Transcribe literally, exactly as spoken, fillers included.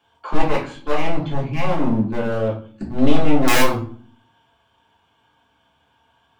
could explain to him the meaning of